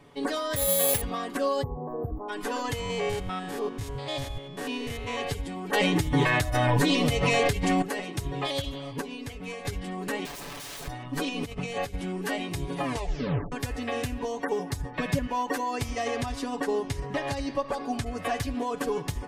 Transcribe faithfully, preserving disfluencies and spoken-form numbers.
Mboko iya ye mashoko Daka ipo pa kumuza chimoto